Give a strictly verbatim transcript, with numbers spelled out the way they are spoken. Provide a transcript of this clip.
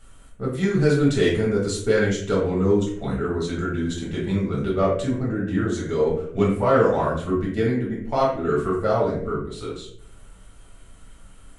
A view has been taken that the Spanish double-nosed pointer was introduced into England about two hundred years ago when firearms were beginning to be popular for fowling purposes.